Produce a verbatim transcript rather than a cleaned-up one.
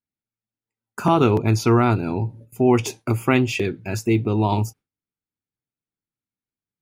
Cotto and Serrano forged a friendship as they belonged